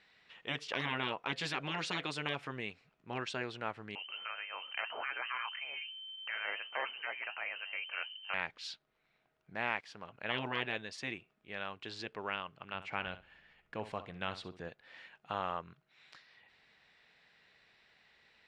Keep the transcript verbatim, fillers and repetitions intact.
It's, I don't know. I just, motorcycles are not for me. Motorcycles are not for me. Max. Maximum. And I will ride that in the city, you know, just zip around. I'm not trying to go fucking nuts with it. Um,